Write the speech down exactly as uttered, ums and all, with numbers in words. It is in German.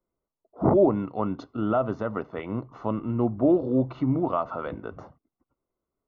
Hohn und Love is Everything von Noboru Kimura verwendet.